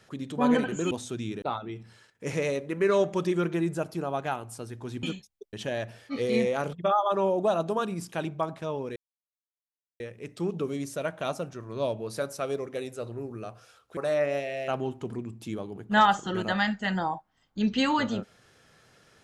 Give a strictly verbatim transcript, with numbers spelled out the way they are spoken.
Quindi tu Quando magari nemmeno posso dire, e nemmeno potevi organizzarti una vacanza se così sì. Cioè, sì, eh, sì. arrivavano, guarda, domani scali banca ore e tu dovevi stare a casa il giorno dopo senza aver organizzato nulla. Quindi non era molto produttiva come No, cosa. assolutamente no. In più, tipo,